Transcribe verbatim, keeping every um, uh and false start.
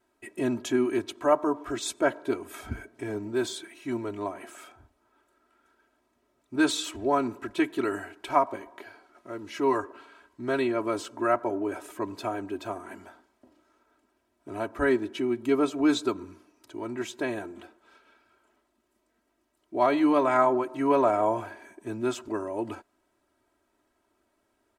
into its proper perspective in this human life. This one particular topic, I'm sure many of us grapple with from time to time. And I pray that you would give us wisdom to understand why you allow what you allow in this world,